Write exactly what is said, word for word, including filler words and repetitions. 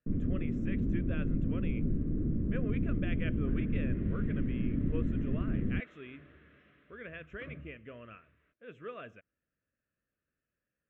twenty-sixth, two thousand twenty. Man, when we come back after the weekend, we're going to be close to July. Actually, we're going to have training camp going on. I just realized that.